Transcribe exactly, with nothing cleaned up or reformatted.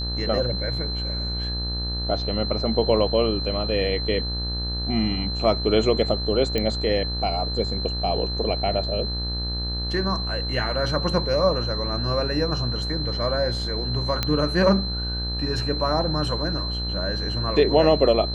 Y claro. el I R P F, o sea... Es que me parece un poco loco el tema de que mmm, factures lo que factures, tengas que pagar trescientos pavos por la cara, ¿sabes? Sí, no, y ahora se ha puesto peor, o sea, con la nueva ley ya no son trescientos, ahora es según tu facturación tienes que pagar más o menos, o sea, es, es una locura. Sí, bueno, pero la,